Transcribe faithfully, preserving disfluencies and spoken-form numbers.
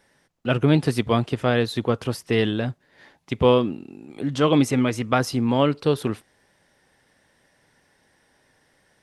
L'argomento si può anche fare sui quattro stelle. Tipo, mh, il gioco mi sembra si basi molto sul